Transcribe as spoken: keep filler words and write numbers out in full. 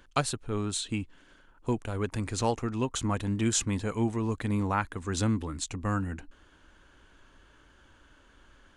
I suppose he hoped I would think his altered looks might induce me to overlook any lack of resemblance to Bernard.